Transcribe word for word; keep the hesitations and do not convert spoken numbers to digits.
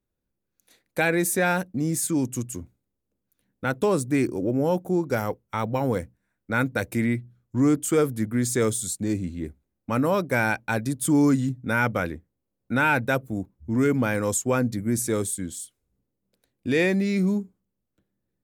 karịsịa n'isi ụtụtụ. Na Tọzdee, okpomọkụ ga-agbanwe na ntakịrị ruo twelve degrees Celsius n'ehihie, mana ọ ga-adịtụ oyi n'abalị na-adapụ ruo minus one degree Celsius. Lee n'ihu